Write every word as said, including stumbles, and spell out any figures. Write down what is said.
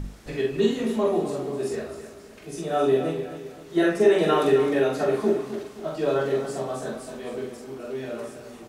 Det är ny information som publiceras. Det finns ingen anledning, egentligen ingen anledning mer än tradition att göra det på samma sätt som vi har brukat skolan att göra.